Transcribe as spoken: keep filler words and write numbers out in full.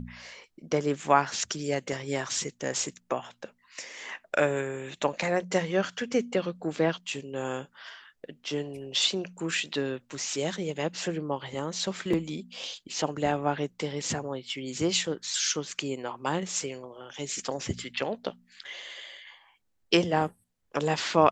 d'aller voir ce qu'il y a derrière cette, heu, cette porte. Heu, donc à l'intérieur, tout était recouvert d'une, heu, d'une fine couche de poussière. Il y avait absolument rien, sauf le lit. Il semblait avoir été récemment utilisé, cho chose qui est normale, c'est une résidence étudiante. Et là, la for